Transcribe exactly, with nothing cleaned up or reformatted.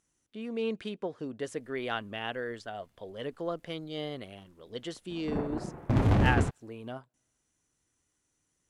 Do you mean people who disagree on matters of political opinion and religious views? Asked Lena.